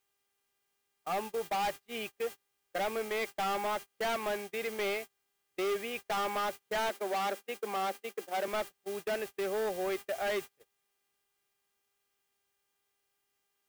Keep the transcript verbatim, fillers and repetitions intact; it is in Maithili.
अम्बुबाचीक क्रम में कामाख्या मंदिर में देवी कामाख्याक वार्षिक मासिक धर्मक पूजन सेहो होइत अछि।